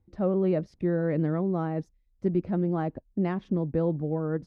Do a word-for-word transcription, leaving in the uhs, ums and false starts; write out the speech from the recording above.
totally obscure in their own lives to becoming like national billboards